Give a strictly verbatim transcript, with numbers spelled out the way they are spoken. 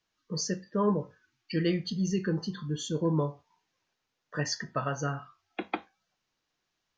En septembre, je l'ai utilisé comme titre de ce roman, presque par hasard.